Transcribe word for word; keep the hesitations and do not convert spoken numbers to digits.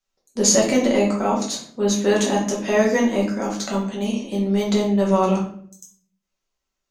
The second aircraft was built at the Peregrine Aircraft Company in Minden, Nevada.